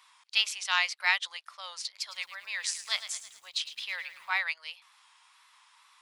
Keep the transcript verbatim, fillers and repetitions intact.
Stacy's eyes gradually closed until they were mere slits, in which he peered inquiringly.